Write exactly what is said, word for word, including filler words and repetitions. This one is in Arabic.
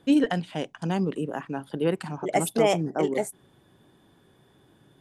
إيه الأنحاء؟ هنعمل إيه بقى؟ إحنا خلّي بالِك إحنا ما حطيناش توابل الأثناء من الأول. الأث